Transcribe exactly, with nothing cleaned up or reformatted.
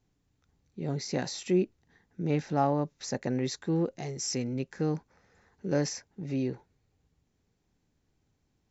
Yong Siak Street Mayflower Secondary School and Saint Nicholas View